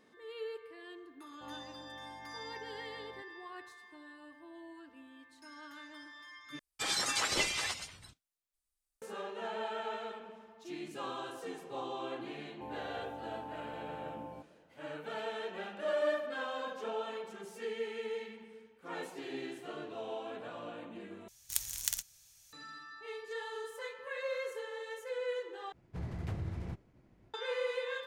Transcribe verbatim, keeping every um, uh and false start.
Meek and mild, guarded and watched the Holy Child. Jerusalem, Jesus is born in Bethlehem. Heaven and earth now join to sing, Christ is the Lord our new. Angels sing praises in the